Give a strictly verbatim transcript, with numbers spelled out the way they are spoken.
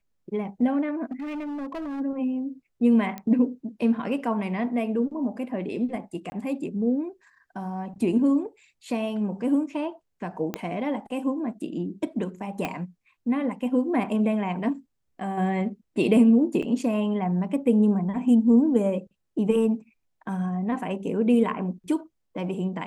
Là lâu năm, hai năm đâu có lâu đâu em. Nhưng mà đúng, em hỏi cái câu này nó đang đúng ở một cái thời điểm là chị cảm thấy chị muốn ờ, chuyển hướng sang một cái hướng khác, và cụ thể đó là cái hướng mà chị ít được va chạm, nó là cái hướng mà em đang làm đó. Ờ, chị đang muốn chuyển sang làm marketing nhưng mà nó thiên hướng về event. Ờ, nó phải kiểu đi lại một chút, tại vì hiện tại